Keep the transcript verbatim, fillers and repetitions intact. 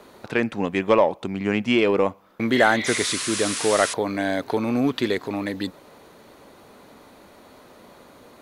trentuno virgola otto milioni di euro. Un bilancio che si chiude ancora con, con un utile, con un E B I T